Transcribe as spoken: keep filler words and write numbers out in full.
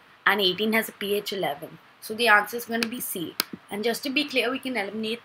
and eighteen has a pH eleven. So the answer is going to be C. And just to be clear, we can eliminate